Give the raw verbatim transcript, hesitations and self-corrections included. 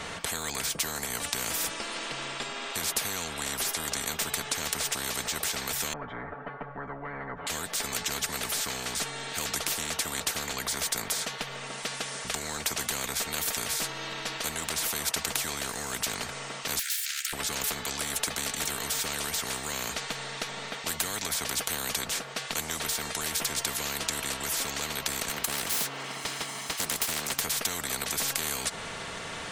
perilous journey of death. His tale weaves through the intricate tapestry of Egyptian mythology, where the weighing of hearts and the judgment of souls held the key to eternal existence. Born to the goddess Nephthys, Anubis faced a peculiar origin, as he was often believed to be either Osiris or Ra. Regardless of his parentage, Anubis embraced his divine duty with solemnity and grief. He became the custodian of the scales